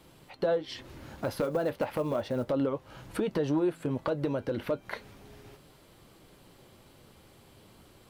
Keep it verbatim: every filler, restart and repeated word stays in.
يحتاج الثعبان يفتح فمه عشان يطلعه. في تجويف في مقدمة الفك